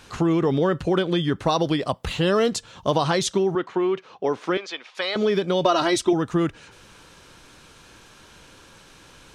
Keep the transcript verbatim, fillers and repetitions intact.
recruit, or more importantly, you're probably a parent of a high school recruit or friends and family that know about a high school recruit.